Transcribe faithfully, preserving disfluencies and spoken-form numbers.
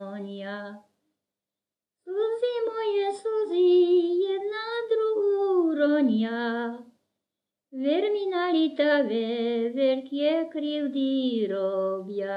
Sonia. Suzy, moje Suzy, jedna druhú ronia. Ver mi na litave veľké krivdy robia.